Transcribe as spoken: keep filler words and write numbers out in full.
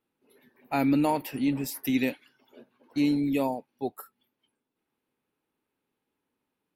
I'm not interested in your book.